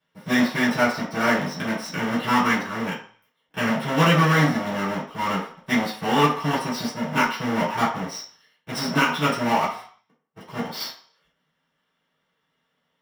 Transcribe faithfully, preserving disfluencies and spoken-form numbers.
these fantastic days, and it's and we can't maintain it. And for whatever reason, you know, kind of things fall. Of course, that's just naturally what happens. It's just natural. That's life, of course.